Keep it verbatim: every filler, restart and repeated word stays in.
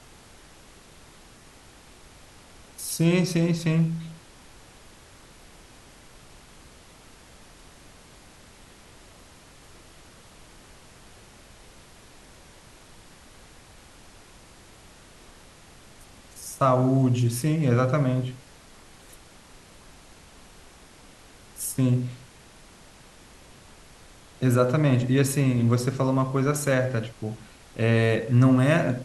Sim, sim, sim. Saúde, sim, exatamente. Sim. Exatamente. E assim, você falou uma coisa certa, tipo, é, não é.